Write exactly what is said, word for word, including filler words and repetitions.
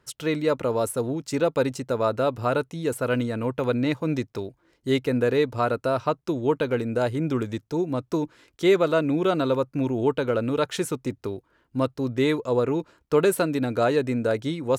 Australia ಪ್ರವಾಸವು ಚಿರಪರಿಚಿತವಾದ ಭಾರತೀಯ ಸರಣಿಯ ನೋಟವನ್ನೇ ಹೊಂದಿತ್ತು, ಏಕೆಂದರೆ ಭಾರತ ಹತ್ತು ಓಟಗಳಿಂದ ಹಿಂದುಳಿದಿತ್ತು ಮತ್ತು ಕೇವಲ ನೂರಾ ನಲವತ್ಮೂರು ಓಟಗಳನ್ನು ರಕ್ಷಿಸುತ್ತಿತ್ತು, ಮತ್ತು ದೇವ್ ಅವರು ತೊಡೆಸಂದಿನ ಗಾಯದಿಂದಾಗಿ